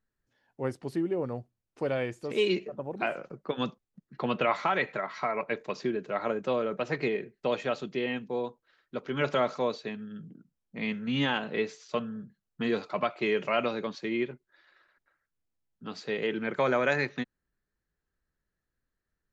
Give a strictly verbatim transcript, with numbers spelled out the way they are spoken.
¿O es posible o no? Fuera de estas Sí, plataformas. ah, como, como trabajar es trabajar, es posible trabajar de todo. Lo que pasa es que todo lleva su tiempo. Los primeros trabajos en, en I A es, son medios capaz que raros de conseguir. No sé, el mercado laboral es